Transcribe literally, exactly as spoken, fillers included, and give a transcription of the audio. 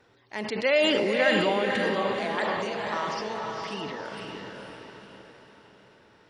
And today we are going to look at the Apostle Peter.